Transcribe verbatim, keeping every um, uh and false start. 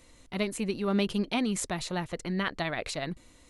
I don't see that you are making any special effort in that direction.